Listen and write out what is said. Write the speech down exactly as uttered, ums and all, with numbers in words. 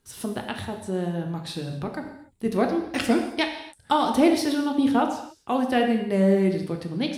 Vandaag gaat uh, Max uh, bakken. Dit wordt hem. Echt hè? Ja. Al het hele seizoen nog niet gehad. Al die tijd denk ik, nee, dit wordt helemaal niks.